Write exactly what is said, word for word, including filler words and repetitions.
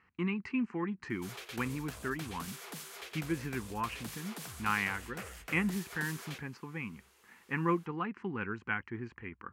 In eighteen forty-two, when he was thirty-one, he visited Washington, Niagara, and his parents in Pennsylvania, and wrote delightful letters back to his paper.